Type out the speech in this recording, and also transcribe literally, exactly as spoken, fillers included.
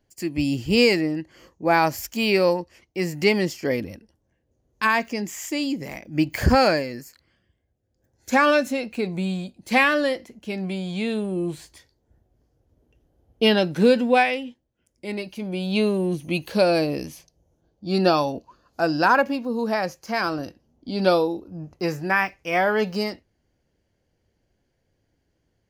to be hidden while skill is demonstrated. I can see that because talented can be talent can be used in a good way, and it can be used because, you know, a lot of people who has talent, you know, is not arrogant.